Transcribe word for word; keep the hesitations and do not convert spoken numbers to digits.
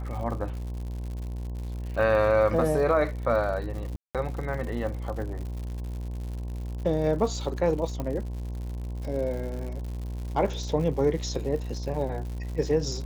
في الحوار ده. آه بس ايه آه رأيك في يعني ممكن نعمل ايه يعني في حاجة زي دي؟ آه بص، هتجهز بقى الصينية. آه عارف الصواني بايركس اللي هي تحسها ازاز